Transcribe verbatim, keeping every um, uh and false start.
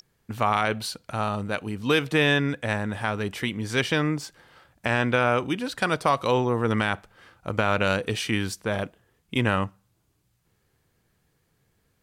vibes uh, that we've lived in and how they treat musicians. And uh, we just kind of talk all over the map about uh, issues that, you know,